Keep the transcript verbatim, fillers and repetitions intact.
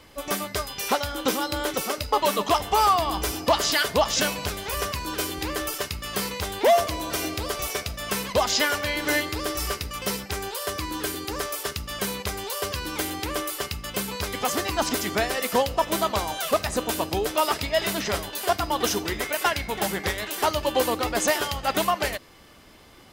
Falando, falando, falando, bobo do copo. Rocha, rocha. Uh! Rocha, vem, vem. E pras meninas que tiverem com o copo na mão, eu peço por favor, coloque ele no chão. Bota a mão no joelho e prepare pro movimento. Alô, bobo do copo, essa é a onda do momento.